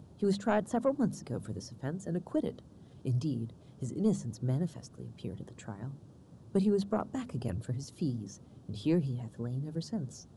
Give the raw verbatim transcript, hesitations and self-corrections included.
He was tried several months ago for this offense and acquitted. Indeed, his innocence manifestly appeared at the trial. But he was brought back again for his fees, and here he hath lain ever since.